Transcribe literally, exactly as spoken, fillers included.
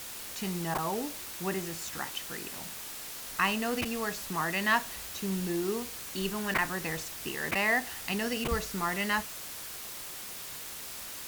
to know what is a stretch for you. I know that you are smart enough to move even whenever there's fear there. I know that you are smart enough